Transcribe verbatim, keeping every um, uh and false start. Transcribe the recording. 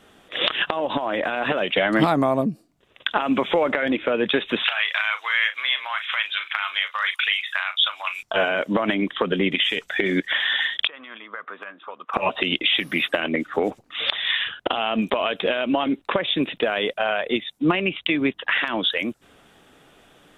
Oh, hi. Uh, hello, Jeremy. Hi, Marlon. Um, before I go any further, just to say, uh, we're, me and my friends and family are very pleased to have someone uh, running for the leadership who genuinely represents what the party should be standing for. Um, but uh, my question today uh, is mainly to do with housing.